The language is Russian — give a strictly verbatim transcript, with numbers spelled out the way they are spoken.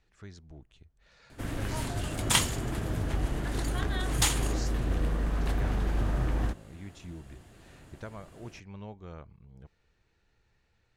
в Фейсбуке. В Ютьюбе. И там очень много